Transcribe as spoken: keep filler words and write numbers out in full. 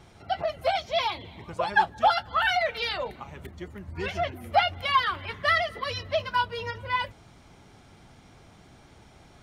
the position? Because Who I have the a fuck hired you? I have a different vision. You should than you. Step down if that is what you think about being a